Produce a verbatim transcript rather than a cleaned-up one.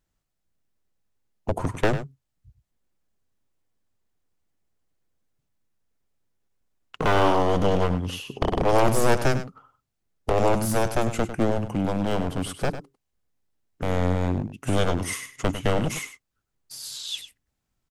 Okurken aa, o da olabilir. Oralarda zaten oralarda zaten çok yoğun kullanılıyor motosiklet. Ee, güzel olur. Çok iyi olur.